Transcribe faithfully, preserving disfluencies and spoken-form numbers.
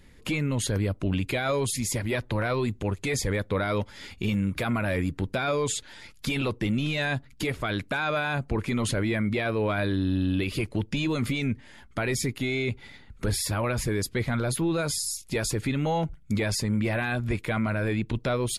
qué no se había publicado, si se había atorado y por qué se había atorado en Cámara de Diputados, quién lo tenía, qué faltaba, por qué no se había enviado al Ejecutivo, en fin, parece que pues ahora se despejan las dudas, ya se firmó, ya se enviará de Cámara de Diputados